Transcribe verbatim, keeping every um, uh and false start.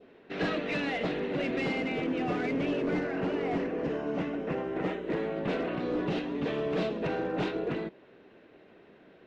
So good, sleeping in your neighborhood.